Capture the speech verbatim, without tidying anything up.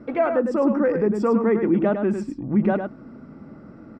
my God, that's so great. That's so great that we got this. We got